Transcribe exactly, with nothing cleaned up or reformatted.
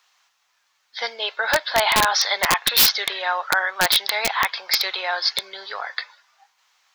The Neighborhood Playhouse and Actors Studio are legendary acting studios in New York.